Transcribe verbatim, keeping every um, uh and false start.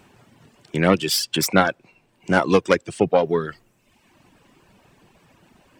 you know, just just not not look like the football we're